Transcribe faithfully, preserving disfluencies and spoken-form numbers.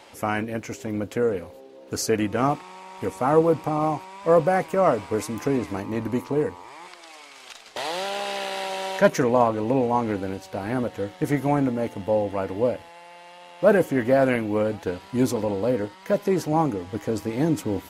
find interesting material. The city dump, your firewood pile, or a backyard where some trees might need to be cleared. Cut your log a little longer than its diameter if you're going to make a bowl right away. But if you're gathering wood to use a little later, cut these longer because the ends will